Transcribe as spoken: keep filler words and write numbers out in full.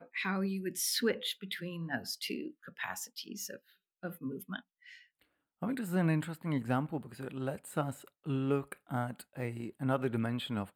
how you would switch between those two capacities of, of movement. I think this is an interesting example because it lets us look at a another dimension of